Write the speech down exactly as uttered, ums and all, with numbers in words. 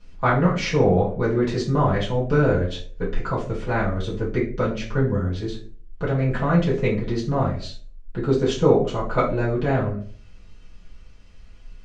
I am not sure whether it is mice or birds that pick off the flowers of the big bunch primroses, but I'm inclined to think it is mice, because the stalks are cut low down.